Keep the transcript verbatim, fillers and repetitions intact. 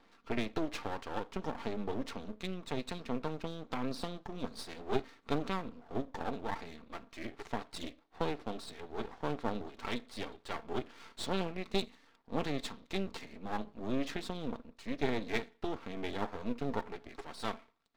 佢哋都錯咗，中國係冇從經濟增長當中誕生公民社會，更加唔好講話係民主、法治、開放社會、開放媒體、自由集會。所有呢啲我哋曾經期望會催生民主嘅嘢，都係未有響中國裏邊發生。